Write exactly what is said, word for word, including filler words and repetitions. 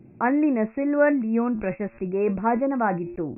ಅಲ್ಲಿನ silver Leone ಪ್ರಶಸ್ತಿಗೆ ಭಾಜನವಾಗಿತ್ತು.